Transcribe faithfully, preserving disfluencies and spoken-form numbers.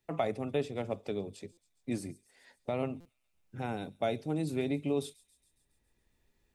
পাইথনটাই শেখা সব থেকে উচিত, ইজি। কারণ হ্যাঁ, পাইথন ইজ ভেরি ক্লোজ।